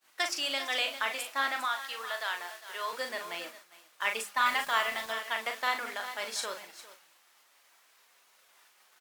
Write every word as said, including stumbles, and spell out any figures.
ശീലങ്ങളെ അടിസ്ഥാനമാക്കിയുള്ളതാണ് രോഗനിർണയം, അടിസ്ഥാന കാരണങ്ങൾ കണ്ടെത്താനുള്ള പരിശോധന.